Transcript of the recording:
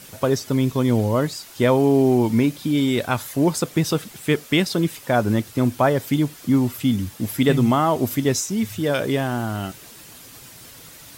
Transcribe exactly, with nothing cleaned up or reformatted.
aparece também em Clone Wars, que é o meio que a força personificada, né? Que tem um pai, a filha e o filho. O filho é do mal, o filho é Sith e a... E a...